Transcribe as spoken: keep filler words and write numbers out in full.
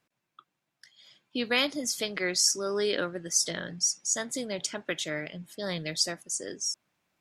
He ran his fingers slowly over the stones, sensing their temperature and feeling their surfaces.